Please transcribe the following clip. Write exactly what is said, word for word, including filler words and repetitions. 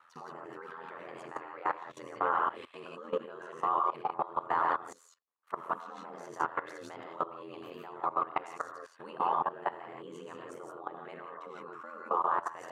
more than three hundred enzymatic reactions in your body, including those involved in hormonal balance. From functional medicine doctors to mental well-being and female hormone experts, we all know that magnesium is the one mineral to improve all aspects